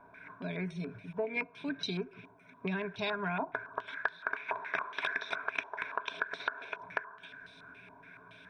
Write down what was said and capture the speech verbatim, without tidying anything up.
Where is he? Daniel Pucci, behind camera.